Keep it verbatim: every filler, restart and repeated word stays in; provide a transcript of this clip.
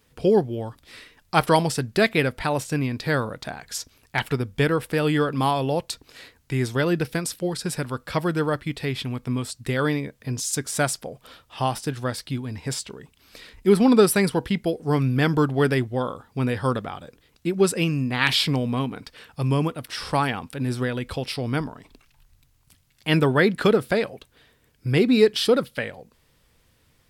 poor war, after almost a decade of Palestinian terror attacks. After the bitter failure at Ma'alot, the Israeli Defense Forces had recovered their reputation with the most daring and successful hostage rescue in history. It was one of those things where people remembered where they were when they heard about it. It was a national moment, a moment of triumph in Israeli cultural memory. And the raid could have failed. Maybe it should have failed.